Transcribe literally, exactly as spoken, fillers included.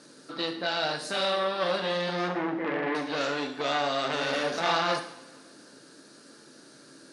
तस्वुर उनके जगह खास